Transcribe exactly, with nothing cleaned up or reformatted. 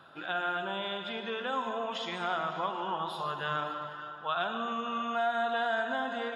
الآن يجد له شهابا رصدا وأنا لا ندري